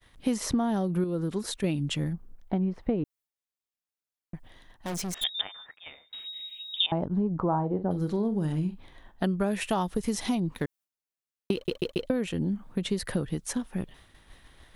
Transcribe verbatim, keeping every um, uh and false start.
His smile grew a little stranger, and his face, as he quietly glided a little away and brushed off with his handkerchief the aversion which his coat had suffered.